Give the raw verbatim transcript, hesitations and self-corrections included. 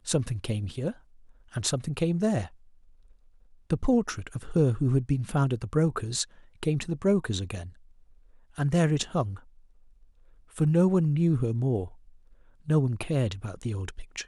Something came here, and something came there. The portrait of her who had been found at the broker's came to the broker's again, and there it hung. For no one knew her more. No one cared about the old picture.